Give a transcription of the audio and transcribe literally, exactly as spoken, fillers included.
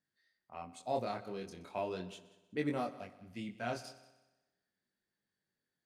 Um, just all the accolades in college, maybe not like the best